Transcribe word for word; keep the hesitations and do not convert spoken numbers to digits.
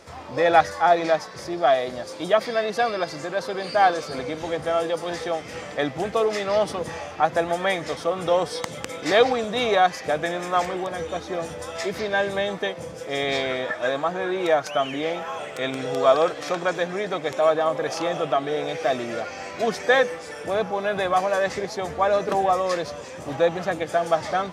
de las Águilas Cibaeñas. Y ya finalizando las Estrellas Orientales, el equipo que está en la posición, el punto luminoso hasta el momento son dos. Lewin Díaz, que ha tenido una muy buena actuación, y finalmente, eh, además de Díaz, también el jugador Sócrates Brito, que está bateando trescientos también en esta liga. Usted puede poner debajo en la descripción cuáles otros jugadores usted piensa que están bastante